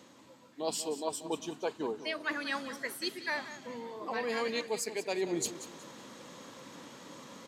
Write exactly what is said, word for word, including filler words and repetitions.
nosso, nosso motivo está aqui hoje. Tem alguma reunião específica? Vamos reunir com a Secretaria Municipal.